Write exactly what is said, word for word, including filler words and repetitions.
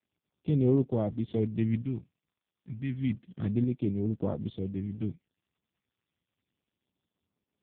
Kí ni orúkọ àbísọ Davido? David Adeleke ni orúkọ àbísọ Davido.